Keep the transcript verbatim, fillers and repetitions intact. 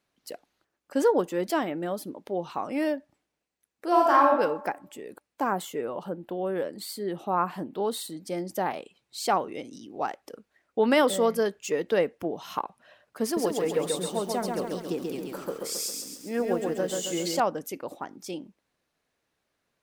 这样。可是我觉得这样也没有什么不好，因为不知道大家会不会有感觉，大学有很多人是花很多时间在校园以外的。我没有说这绝对不好，可是我觉得有时候这样有一点点可惜，因为我觉得学校的这个环境